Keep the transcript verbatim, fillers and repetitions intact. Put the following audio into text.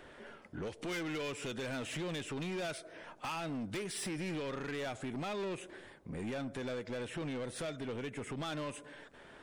Los pueblos de las Naciones Unidas han decidido reafirmarlos mediante la Declaración Universal de los Derechos Humanos,